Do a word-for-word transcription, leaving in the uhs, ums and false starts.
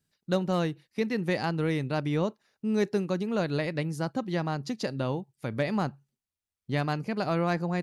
đồng thời khiến tiền vệ Adrien Rabiot, người từng có những lời lẽ đánh giá thấp Yamal trước trận đấu, phải bẽ mặt. Yamal khép lại Euro hai không hai